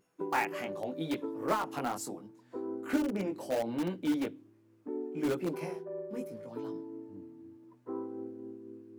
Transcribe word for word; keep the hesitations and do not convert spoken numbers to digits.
แปดแห่งของอียิปต์ราบพนาศูนย์เครื่องบินของอียิปต์เหลือเพียงแค่ไม่ถึงร้อยลำ